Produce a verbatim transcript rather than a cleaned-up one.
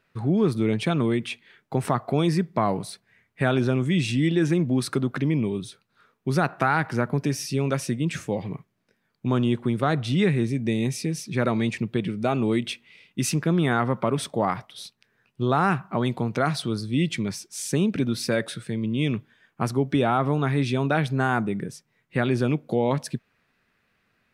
ruas durante a noite com facões e paus, realizando vigílias em busca do criminoso. Os ataques aconteciam da seguinte forma: o maníaco invadia residências, geralmente no período da noite, e se encaminhava para os quartos. Lá, ao encontrar suas vítimas, sempre do sexo feminino, as golpeavam na região das nádegas, realizando cortes que